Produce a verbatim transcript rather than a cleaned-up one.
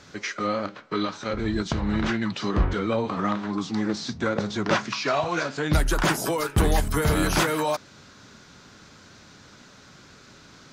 اکبر بالاخره یه جا میبینیم تو رو دلاغر همون روز میرسی درجه بفی شاولت این نگه تو خود تو ما پیش